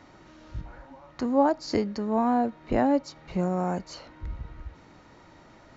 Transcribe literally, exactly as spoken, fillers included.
двадцать два пять пять